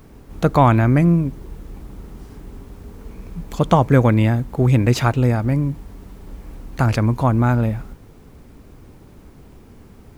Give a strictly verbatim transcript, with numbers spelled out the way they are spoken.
แต่ก่อนนะแม่งเขาตอบเร็วกว่านี้กูเห็นได้ชัดเลยอะแม่งต่างจากเมื่อก่อนมากเลยอะ